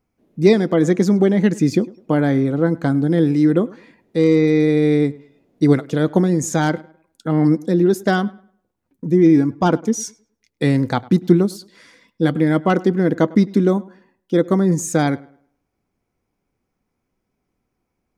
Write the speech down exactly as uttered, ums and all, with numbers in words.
Bien, me parece que es un buen ejercicio para ir arrancando en el libro. Eh, y bueno, quiero comenzar. Um, el libro está dividido en partes, en capítulos. En la primera parte y primer capítulo, quiero comenzar